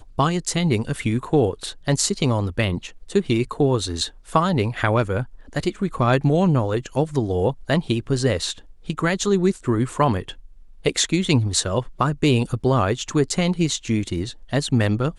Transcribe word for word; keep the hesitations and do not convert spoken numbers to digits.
by attending a few courts and sitting on the bench to hear causes. Finding, however, that it required more knowledge of the law than he possessed, he gradually withdrew from it, excusing himself by being obliged to attend his duties as member